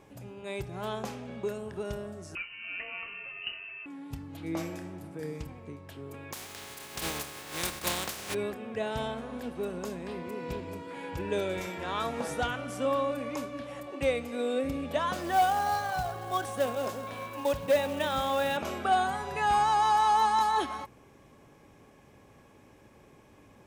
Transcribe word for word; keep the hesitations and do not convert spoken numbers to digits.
Ngày tháng bơ vơ nghĩ về tình người như con nước đã vơi, lời nào gian dối để người đã lỡ một giờ, một đêm nào em bơ ngơ.